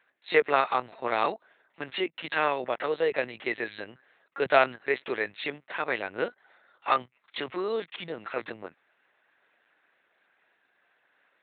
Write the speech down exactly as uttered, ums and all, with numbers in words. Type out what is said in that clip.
जेब्ला आं हराव मोनसे गिथाव बाथाव जायगानि गेजेरजों गोदान रेस्टुरेन्टसिम थाबायलाङो, आं जोबोद गिनो ओंखारदोंमोन।